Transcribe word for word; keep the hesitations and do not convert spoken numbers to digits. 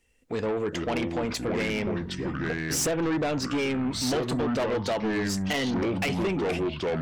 with over twenty with points, over per, twenty game, points per game, seven rebounds a game, seven multiple double doubles, and I think